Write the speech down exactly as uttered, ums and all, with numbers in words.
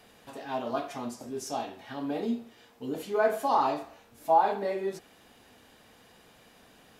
have to add electrons to this side. And how many? Well, if you add five, five negatives